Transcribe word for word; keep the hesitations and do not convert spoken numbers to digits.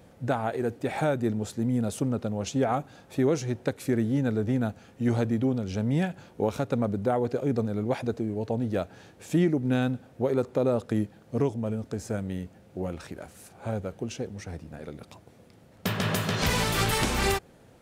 دعا إلى اتحاد المسلمين سنة وشيعة في وجه التكفيريين الذين يهددون الجميع، وختم بالدعوة أيضا إلى الوحدة الوطنية في لبنان وإلى التلاقي رغم الانقسام والخلاف. هذا كل شيء مشاهدينا، إلى اللقاء.